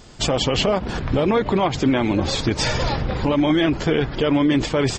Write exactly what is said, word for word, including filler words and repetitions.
Așa și așa, dar noi cunoaștem neamul nostru, știți. La moment, chiar moment fără